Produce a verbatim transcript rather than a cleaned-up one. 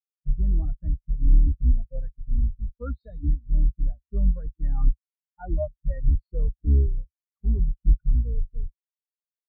Again, I want to thank Teddy Wynn from The Athletic for joining us in the first segment, going through that film breakdown. I love Ted. He's so cool. Cool as a cucumber, as they